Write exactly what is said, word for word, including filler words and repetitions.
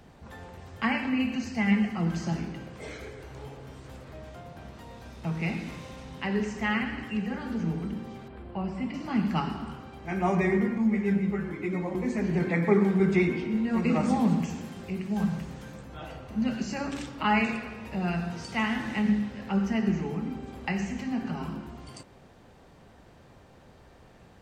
I need to stand outside. Okay? I will stand either on the road or sit in my car. And now there will be two million people tweeting about this and the temple rule will change. No, it won't. It won't. No, so I uh, stand and outside the road. I sit in a car.